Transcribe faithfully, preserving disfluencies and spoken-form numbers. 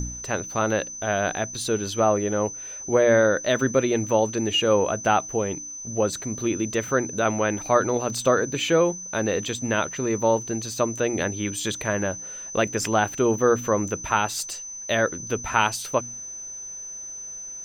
tenth Planet uh, episode as well, you know, where everybody involved in the show at that point was completely different than when Hartnell had started the show, and it just naturally evolved into something, and he was just kind of like this leftover from the past, er- the past fuck